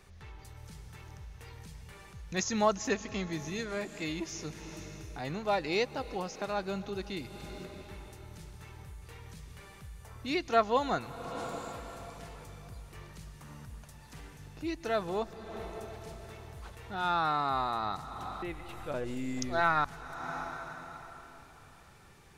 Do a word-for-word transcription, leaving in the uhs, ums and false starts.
Nesse modo você fica invisível, é? Que isso? Aí não vale. Eita porra, os caras lagando tudo aqui. Ih, travou, mano. Ih, travou. Ah. David caiu. Ah.